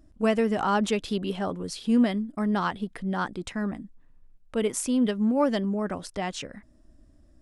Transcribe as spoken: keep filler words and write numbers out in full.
Whether the object he beheld was human or not he could not determine, but it seemed of more than mortal stature.